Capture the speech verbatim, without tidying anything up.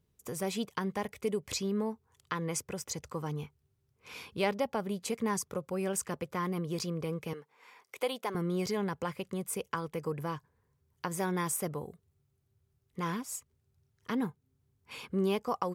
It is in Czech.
zažít Antarktidu přímo a nezprostředkovaně. Jarda Pavlíček nás propojil s kapitánem Jiřím Denkem, který tam mířil na plachetnici Altego dva a vzal nás sebou. Nás? Ano. Mě jako